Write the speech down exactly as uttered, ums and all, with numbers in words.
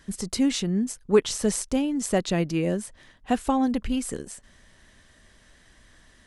Institutions which sustain such ideas have fallen to pieces.